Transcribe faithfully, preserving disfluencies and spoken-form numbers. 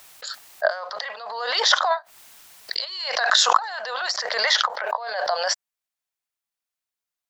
Е, потрібно було ліжко. І так шукаю, дивлюсь, таке ліжко прикольне, там не